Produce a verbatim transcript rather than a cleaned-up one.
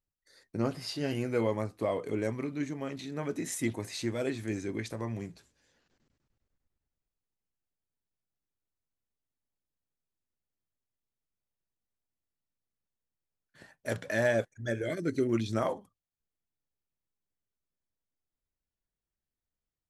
Eu não assisti ainda o Ama atual. Eu lembro do Jumanji de noventa e cinco, eu assisti várias vezes, eu gostava muito. É, é melhor do que o original?